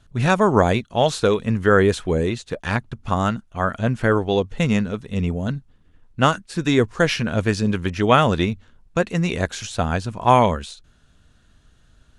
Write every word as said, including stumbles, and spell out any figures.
We have a right also in various ways to act upon our unfavorable opinion of anyone, not to the oppression of his individuality, but in the exercise of ours.